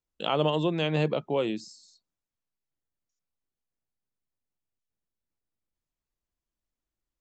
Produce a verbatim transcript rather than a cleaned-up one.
على ما اظن يعني هيبقى كويس.